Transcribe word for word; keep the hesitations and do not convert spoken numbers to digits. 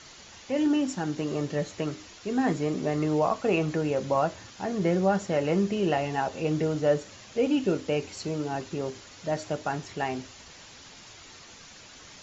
Tell me something interesting. Imagine when you walked into a bar and there was a lengthy line of individuals ready to take swing at you. That's the punchline.